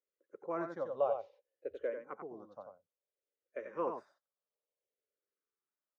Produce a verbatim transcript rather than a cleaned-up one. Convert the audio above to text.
a quality of life that's going up all the time, a health